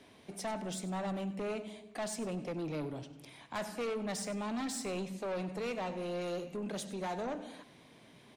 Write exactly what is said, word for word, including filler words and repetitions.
aproximadamente casi veinte mil euros. Hace unas semanas se hizo entrega de, de un respirador